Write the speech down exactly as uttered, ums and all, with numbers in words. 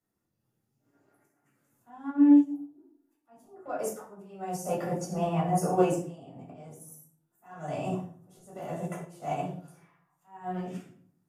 Um, I think what is probably most sacred to me, and has always been, is family, which is a bit of a cliche. Um,